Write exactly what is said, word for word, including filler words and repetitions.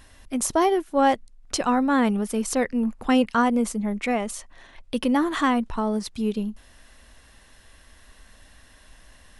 In spite of what, to our mind, was a certain quaint oddness in her dress, it could not hide Paula's beauty.